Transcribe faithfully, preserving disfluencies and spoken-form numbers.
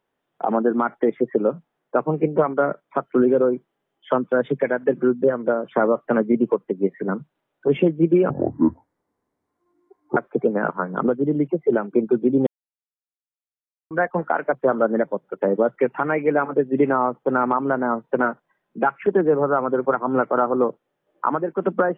আমাদের মারতে এসেছিল, তখন কিন্তু আমরা ছাত্রলীগের ওই সন্ত্রাসী ক্যাডারদের বিরুদ্ধে আমরা শাহবাগ থানায় জিডি করতে গিয়েছিলাম। তো সেই জিডি কাছ থেকে নেওয়া হয় না। আমরা জিডি লিখেছিলাম, কিন্তু জিডি আমরা এখন কার কাছে আমরা নিরাপত্তা চাই? আজকে থানায় গেলে আমাদের জিডি নেওয়া হচ্ছে না, মামলা নেওয়া হচ্ছে না। ডাকসুতে যেভাবে আমাদের উপর হামলা করা হলো, আমাদেরকে তো প্রায়